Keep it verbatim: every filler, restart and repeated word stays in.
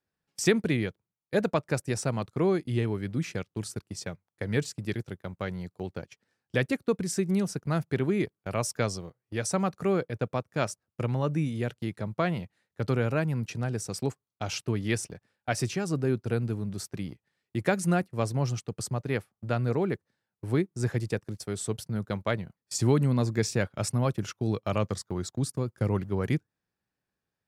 Всем привет! Это подкаст «Я сам открою» и я его ведущий Артур Саркисян, коммерческий директор компании CallTouch. Для тех, кто присоединился к нам впервые, рассказываю. «Я сам открою» — это подкаст про молодые и яркие компании, которые ранее начинали со слов «а что если?», а сейчас задают тренды в индустрии. И как знать, возможно, что посмотрев данный ролик, вы захотите открыть свою собственную компанию. Сегодня у нас в гостях основатель школы ораторского искусства «Король говорит»